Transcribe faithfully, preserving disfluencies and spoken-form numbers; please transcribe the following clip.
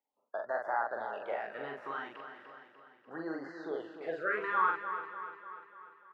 that's happening again, and it's like really sweet, because right now